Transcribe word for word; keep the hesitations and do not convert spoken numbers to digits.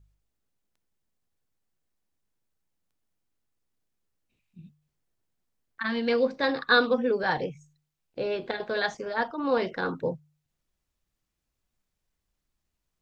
A mí me gustan ambos lugares, eh, tanto la ciudad como el campo.